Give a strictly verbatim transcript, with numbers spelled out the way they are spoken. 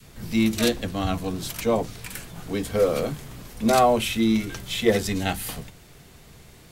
Did a marvelous job with her. Now she she has enough.